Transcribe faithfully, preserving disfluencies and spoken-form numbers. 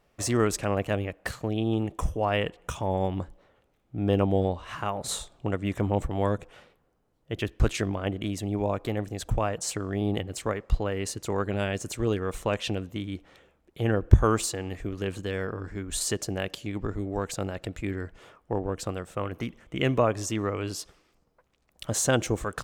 Zero is kind of like having a clean, quiet, calm, minimal house. Whenever you come home from work, it just puts your mind at ease. When you walk in, everything's quiet, serene, in its right place. It's organized. It's really a reflection of the inner person who lives there, or who sits in that cube, or who works on that computer, or works on their phone. The, the inbox zero is essential for